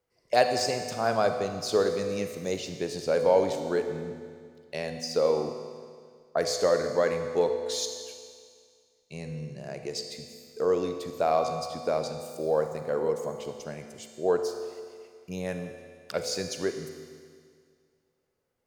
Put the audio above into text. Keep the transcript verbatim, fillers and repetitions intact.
At the same time, I've been sort of in the information business. I've always written, and so I started writing books in, I guess, two, early two thousands, two thousand four. I think I wrote Functional Training for Sports, and I've since written